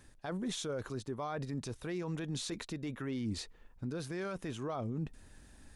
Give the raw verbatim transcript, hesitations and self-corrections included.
Every circle is divided into three hundred sixty degrees, and as the Earth is round,